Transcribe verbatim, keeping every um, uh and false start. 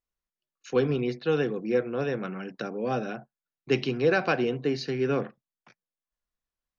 Fue ministro de gobierno de Manuel Taboada, de quien era pariente y seguidor.